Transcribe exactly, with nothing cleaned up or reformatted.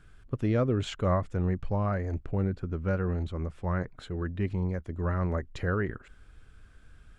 But the others scoffed in reply and pointed to the veterans on the flanks who were digging at the ground like terriers.